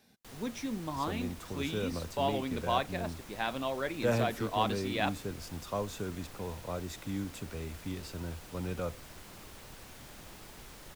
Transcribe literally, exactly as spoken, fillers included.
Would you mind, please, following the podcast, if you haven't already, inside your Odyssey app? Udsendelsen Travservice på Radio Skive tilbage i firserne, hvor netop